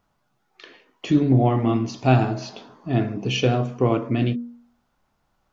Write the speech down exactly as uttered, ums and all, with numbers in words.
Two more months passed, and the shelf brought many